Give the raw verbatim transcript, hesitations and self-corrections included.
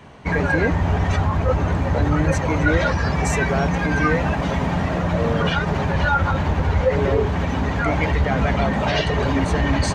कीजिए, कन्वीनियंस कीजिए, इससे बात कीजिए। और टिकट ज़्यादा का होता है तो कमीशन